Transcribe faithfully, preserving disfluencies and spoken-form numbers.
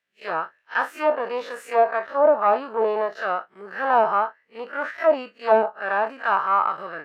अस्य प्रदेशस्य कठोरवायुगुणेन च मुघलाः निकृष्टरीत्या पराजिताः अभवन्।